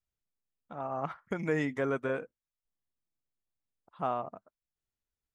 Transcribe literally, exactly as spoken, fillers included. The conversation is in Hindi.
आ, नहीं, गलत है। हाँ।